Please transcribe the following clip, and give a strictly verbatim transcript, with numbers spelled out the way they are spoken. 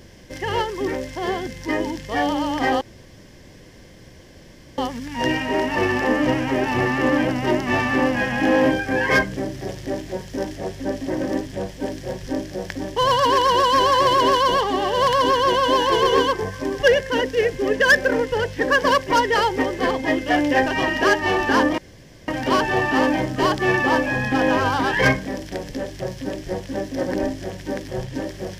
Выходи гулять, дружочек, на поляну, на лужочек, туда-туда.